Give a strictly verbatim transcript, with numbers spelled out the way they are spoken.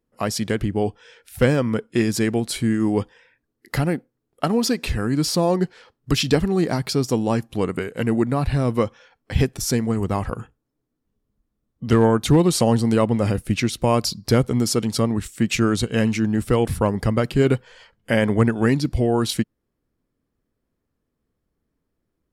I See Dead People, Femme is able to kind of, I don't want to say carry the song, but she definitely acts as the lifeblood of it, and it would not have hit the same way without her. There are two other songs on the album that have feature spots, Death in the Setting Sun, which features Andrew Neufeld from Comeback Kid, and When It Rains It Pours